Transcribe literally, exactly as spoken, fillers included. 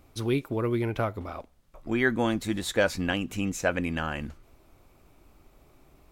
This week, what are we going to talk about? We are going to discuss nineteen seventy-nine.